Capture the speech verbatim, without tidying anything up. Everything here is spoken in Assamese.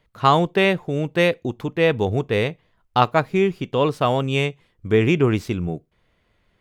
খাওঁতে শুওঁতে উঠোঁতে বহোঁতে আকাশীৰ শীতল চাৱনিয়ে বেঢ়ি ধৰিছিল মোক